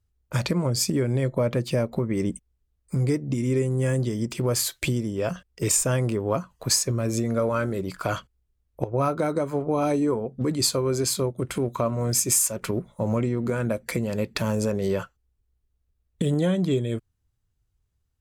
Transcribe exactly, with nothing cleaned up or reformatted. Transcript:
ate mu nsi yonna ekwata kyakubiri ng'eddirira ennyanja eyitibwa Superior esangibwa ku ssemazinga wa Amerika. Obwagaagavu bwayo bugisobozesa okutuuka mu nsi ssatu omuli Uganda, Kenya ne Tanzania. Ennyanja eno